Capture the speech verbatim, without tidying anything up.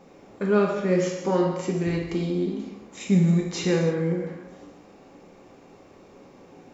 a lot of responsibility future